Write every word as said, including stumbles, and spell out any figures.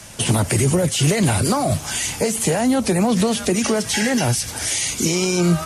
Es una película chilena, no. Este año tenemos dos películas chilenas y